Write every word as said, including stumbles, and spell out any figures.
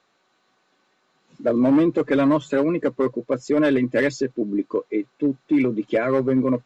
Dal momento che la nostra unica preoccupazione è l'interesse pubblico e tutti, lo dichiaro, vengono